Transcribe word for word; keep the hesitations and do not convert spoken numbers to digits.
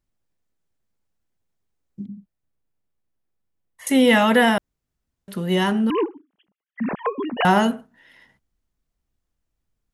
Sí, ahora estudiando.